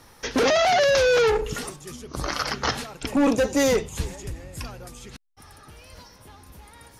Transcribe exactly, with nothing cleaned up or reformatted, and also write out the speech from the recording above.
Kurde ty!